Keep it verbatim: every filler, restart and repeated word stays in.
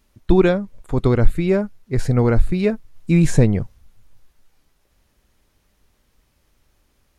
Pintura, fotografía, escenografía y diseño.